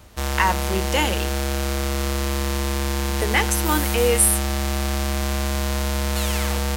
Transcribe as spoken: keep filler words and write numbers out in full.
every day. The next one is